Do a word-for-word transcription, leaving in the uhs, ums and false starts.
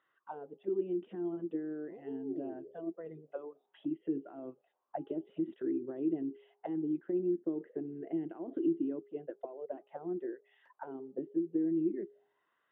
uh, the Julian calendar and uh, celebrating those pieces of, I guess, history, right? And and the Ukrainian folks and, and also Ethiopian that follow that calendar, um, this is their New Year's